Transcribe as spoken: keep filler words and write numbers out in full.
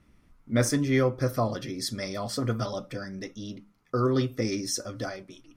Mesangial pathologies may also develop during the early phase of diabetes.